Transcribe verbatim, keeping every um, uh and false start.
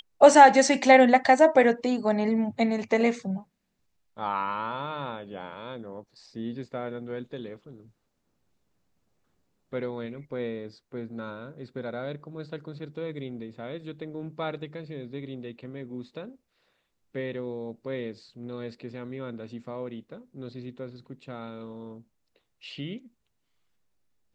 O sea, yo soy claro en la casa, pero te digo en el, en el teléfono. Ah, ya, no, pues sí, yo estaba hablando del teléfono. Pero bueno, pues, pues nada, esperar a ver cómo está el concierto de Green Day, ¿sabes? Yo tengo un par de canciones de Green Day que me gustan, pero pues no es que sea mi banda así favorita. No sé si tú has escuchado She.